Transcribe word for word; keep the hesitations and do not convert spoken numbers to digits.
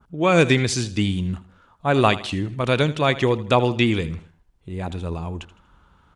"Worthy Missus Dean, I like you, but I don't like your double-dealing," he added aloud.